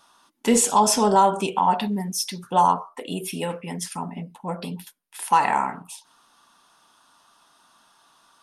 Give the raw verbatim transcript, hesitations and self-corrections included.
This also allowed the Ottomans to block the Ethiopians from importing firearms.